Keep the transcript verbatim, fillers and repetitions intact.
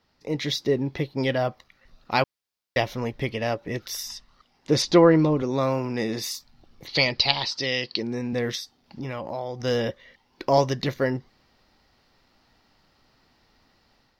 interested in picking it up, I would definitely pick it up. It's the story mode alone is fantastic, and then there's, you know, all the all the different